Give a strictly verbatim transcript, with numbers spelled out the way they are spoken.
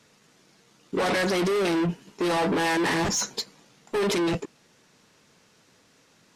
"What are they doing?" the old man asked, pointing at